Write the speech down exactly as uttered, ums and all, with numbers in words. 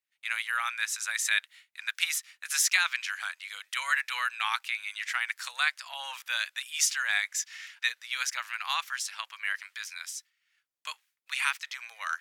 You know, you're on this, as I said in the piece, it's a scavenger hunt. You go door to door knocking, and you're trying to collect all of the, the Easter eggs that the U S government offers to help American business. But we have to do more.